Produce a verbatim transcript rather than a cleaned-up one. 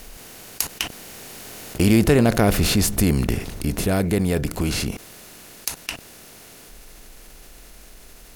Irio itarĩ na kabici steamed itirangenia thikũ ici.